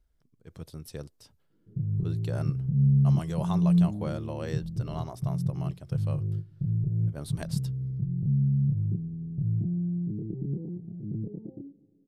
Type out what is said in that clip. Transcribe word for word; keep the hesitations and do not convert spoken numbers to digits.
är potentiellt sjuka än när man går och handlar kanske, eller är ute någon annanstans där man kan träffa vem som helst.